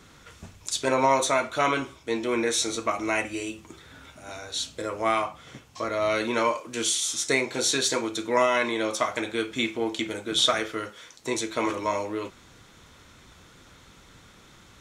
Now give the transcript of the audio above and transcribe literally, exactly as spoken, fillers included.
It's been a long time coming. Been doing this since about ninety-eight. Uh, it's been a while. But, uh, you know, just staying consistent with the grind, you know, talking to good people, keeping a good cipher. Things are coming along real